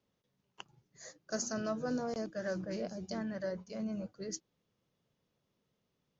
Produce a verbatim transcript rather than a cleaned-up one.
Casanova nawe yagaragaye ajyana radiyo nini kuri stage